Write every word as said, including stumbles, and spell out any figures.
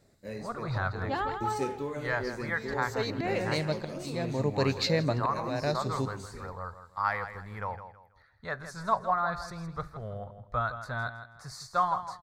What do we have next? Yes, we are tackling the ನೇಮಕಾತಿಯ ಮರುಪರೀಕ್ಷೆ ಮಂಗಳವಾರ ಸುಸೂತ್ Eye of the Needle. Yeah, this is not one I've seen before, but uh, to start